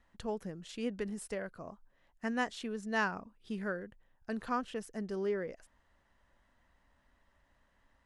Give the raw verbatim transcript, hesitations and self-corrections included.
told him she had been hysterical, and that she was now, he heard, unconscious and delirious.